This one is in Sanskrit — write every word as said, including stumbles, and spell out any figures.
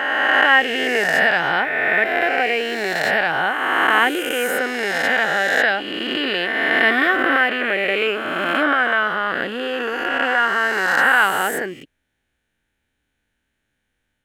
निर्झरा वट्टवरई निर्झरा आलिकेसम निर्झरा च इमे कन्याकुमारी मण्डले विद्यमानाः अन्ये लोकप्रियाः निर्झराः सन्ति।